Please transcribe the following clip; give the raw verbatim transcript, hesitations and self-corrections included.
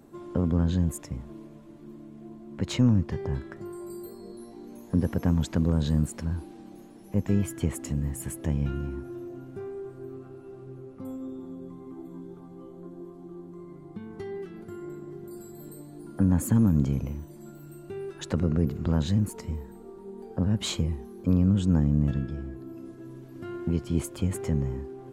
в блаженстве. Почему это так? Да потому что блаженство – это естественное состояние. На самом деле, чтобы быть в блаженстве, вообще не нужна энергия, ведь естественное